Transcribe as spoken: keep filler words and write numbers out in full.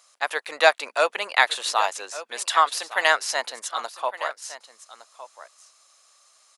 After conducting opening exercises, Miz Thompson pronounced sentence on the culprits.